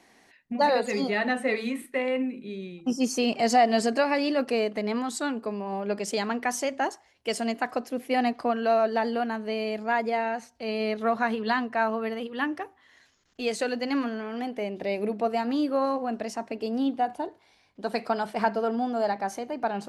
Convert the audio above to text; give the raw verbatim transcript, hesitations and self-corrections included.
Claro, Músicas sí. sevillanas se visten Sí, y... sí, sí. O sea, nosotros allí lo que tenemos son como lo que se llaman casetas, que son estas construcciones con lo- las lonas de rayas eh, rojas y blancas o verdes y blancas. Y eso lo tenemos normalmente entre grupos de amigos o empresas pequeñitas, tal. Entonces conoces a todo el mundo de la caseta y para nosotros